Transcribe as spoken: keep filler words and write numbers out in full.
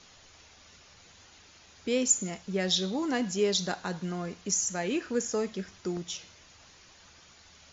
Песня «Я живу, надежда одной» из своих высоких туч.